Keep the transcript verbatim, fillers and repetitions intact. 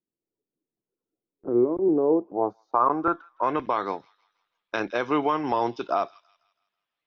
A long note was sounded on a bugle, and everyone mounted up.